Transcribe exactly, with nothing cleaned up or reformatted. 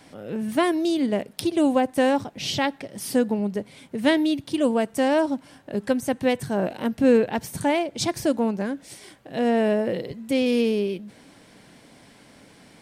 vingt mille kilowattheures chaque seconde. vingt mille kilowattheures, euh, comme ça peut être un peu abstrait, chaque seconde. Hein, euh, des...